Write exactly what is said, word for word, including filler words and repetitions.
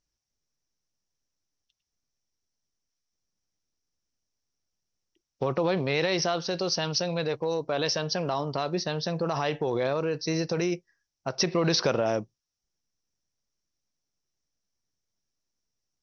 Photo भाई मेरे हिसाब से तो सैमसंग में देखो, पहले सैमसंग डाउन था, अभी सैमसंग थोड़ा हाइप हो गया है और चीजें थोड़ी अच्छी प्रोड्यूस कर रहा है।